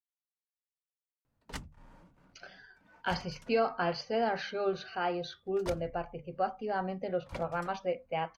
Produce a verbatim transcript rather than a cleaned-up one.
Asistió al Cedar Shoals High School, donde participó activamente en los programas de teatro.